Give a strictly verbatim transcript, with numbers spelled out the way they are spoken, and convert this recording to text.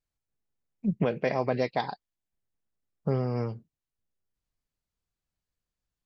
เหมือนไปเอาบรรยากาศเออ